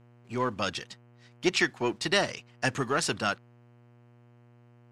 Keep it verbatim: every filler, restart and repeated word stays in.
your budget. Get your quote today at Progressive dot com.